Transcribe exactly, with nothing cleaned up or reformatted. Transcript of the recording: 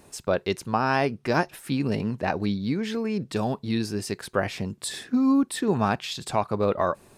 but it's my gut feeling that we usually don't use this expression too, too much to talk about our